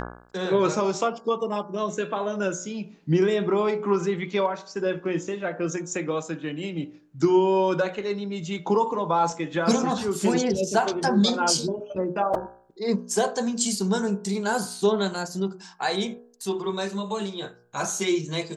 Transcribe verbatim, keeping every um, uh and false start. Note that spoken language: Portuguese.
Pô, só, só te conta rapidão, você falando assim, me lembrou, inclusive, que eu acho que você deve conhecer, já que eu sei que você gosta de anime, do, daquele anime de Kuroko no Basket, já assistiu? Foi exatamente, e tal. exatamente isso, mano, eu entrei na zona, na sinuca, aí sobrou mais uma bolinha, a seis, né, que